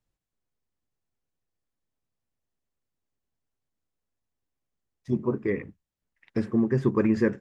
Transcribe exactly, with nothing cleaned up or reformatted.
Sí, porque es como que súper incerto